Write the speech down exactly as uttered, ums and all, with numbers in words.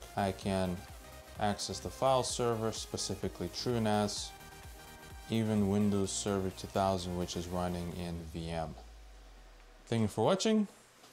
I can access the file server, specifically TrueNAS, even Windows Server two thousand, which is running in V M. Thank you for watching.